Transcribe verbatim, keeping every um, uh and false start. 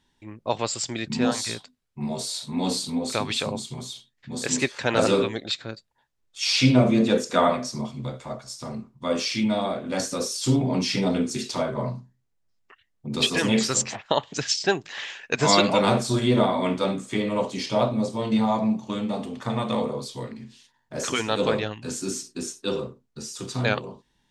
auch was das Militär angeht. Muss, muss, muss, muss, Glaube ich muss, auch. muss, muss, muss, Es muss. gibt keine andere Also Möglichkeit. China wird jetzt gar nichts machen bei Pakistan, weil China lässt das zu und China nimmt sich Taiwan. Und das ist das Stimmt, das Nächste. genau, das stimmt. Das wird Und dann auch, hat so jeder. Und dann fehlen nur noch die Staaten. Was wollen die haben? Grönland und Kanada oder was wollen die? Es ist Grönland wollen die irre. haben. Es ist, ist irre. Es ist total Ja. irre.